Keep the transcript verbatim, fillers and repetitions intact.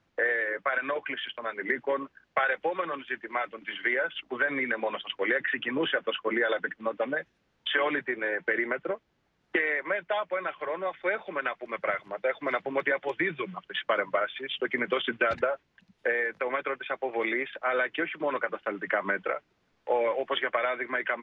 ε, παρενόχλησης των ανηλίκων, παρεπόμενων ζητημάτων της βίας, που δεν είναι μόνο στα σχολεία, ξεκινούσε από τα σχολεία αλλά επεκτηνόταν σε όλη την ε, περίμετρο. Και μετά από ένα χρόνο, αφού έχουμε να πούμε πράγματα, έχουμε να πούμε ότι αποδίδουν αυτές οι παρεμβάσεις, το κινητό στην τσάντα, ε, το μέτρο της αποβολής, αλλά και όχι μόνο κατασταλτικά μέτρα, όπως για παράδειγμα η,